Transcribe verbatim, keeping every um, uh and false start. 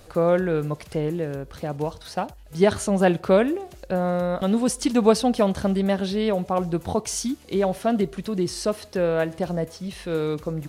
Alcool, mocktail, prêt à boire, tout ça. Bière sans alcool. Euh, un nouveau style de boisson qui est en train d'émerger, on parle de proxy. Et enfin, des, plutôt des softs alternatifs, euh, comme du